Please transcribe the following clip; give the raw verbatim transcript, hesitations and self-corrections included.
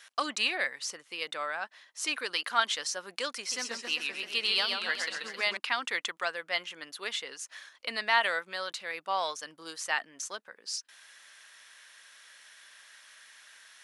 "Oh dear," said Theodora, secretly conscious of a guilty sympathy for the giddy young person who ran counter to Brother Benjamin's wishes in the matter of military balls and blue satin slippers.